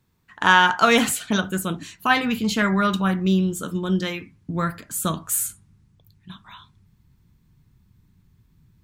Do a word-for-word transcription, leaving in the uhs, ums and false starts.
Uh, oh yes, I love this one. Finally, we can share worldwide memes of Monday work sucks.